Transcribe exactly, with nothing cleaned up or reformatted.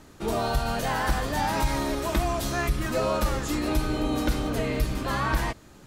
What I love, oh, thank you, Lord.